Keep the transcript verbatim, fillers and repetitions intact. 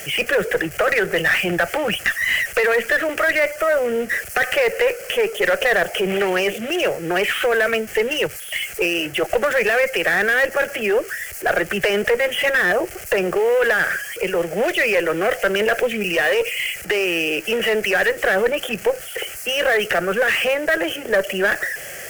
municipios, territorios de la agenda pública. Pero este es un proyecto de un paquete que quiero aclarar que no es mío, no es solamente mío. Eh, yo, como soy la veterana del partido, la repitente en el Senado, tengo la, el orgullo y el honor, también la posibilidad de, de incentivar el trabajo en equipo, y radicamos la agenda legislativa